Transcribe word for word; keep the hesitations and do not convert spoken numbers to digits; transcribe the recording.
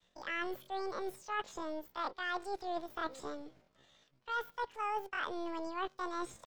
the on-screen instructions that guide you through the section. Press the close button when you are finished